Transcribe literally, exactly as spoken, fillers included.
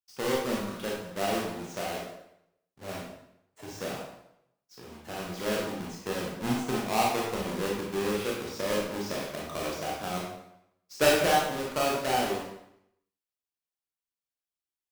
store contract value decide when to sell. So when time is right, you can get an instant offer from a local dealership or sell it yourself on cars dot com. Start tracking your car's value